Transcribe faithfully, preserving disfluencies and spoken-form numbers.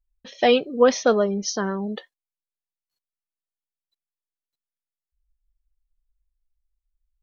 A faint whistling sound.